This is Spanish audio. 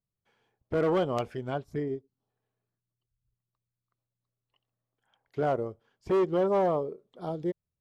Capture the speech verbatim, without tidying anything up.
Pero bueno, al final sí, claro. Sí, luego, al día